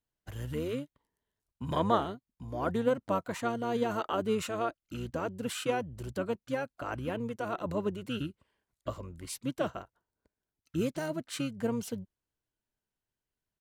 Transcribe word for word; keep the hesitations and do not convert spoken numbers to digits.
अररे, मम माड्युलर्पाकशालायाः आदेशः एतादृश्या द्रुतगत्या कार्यान्वितः अभवदिति अहं विस्मितः। एतावत् शीघ्रं सज्